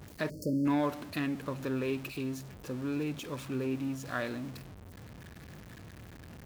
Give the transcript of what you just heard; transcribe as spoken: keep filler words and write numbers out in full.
At the north end of the lake is the village of Ladies Island.